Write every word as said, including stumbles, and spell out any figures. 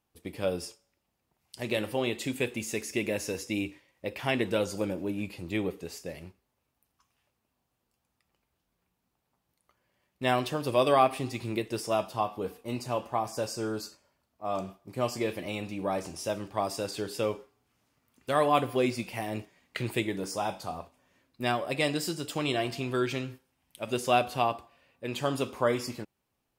because, again, if only a two fifty-six gig S S D, it kind of does limit what you can do with this thing. Now, in terms of other options, you can get this laptop with Intel processors. Um, you can also get it with an A M D Ryzen seven processor. So there are a lot of ways you can configure this laptop. Now, again, this is the twenty nineteen version of this laptop. In terms of price, you can